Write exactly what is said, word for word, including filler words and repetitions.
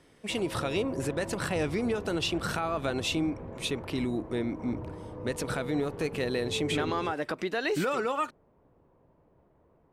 שנבחרים זה בעצם חייבים להיות אנשים חרה ואנשים שהם כאילו בעצם חייבים להיות כאלה אנשים מהמעמד הקפיטליסטי. לא, לא רק